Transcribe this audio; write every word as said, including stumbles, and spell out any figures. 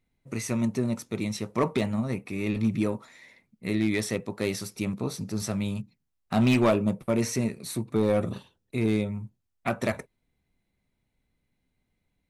precisamente de una experiencia propia, ¿no? De que él vivió, él vivió esa época y esos tiempos. Entonces a mí, a mí igual me parece súper eh, atractivo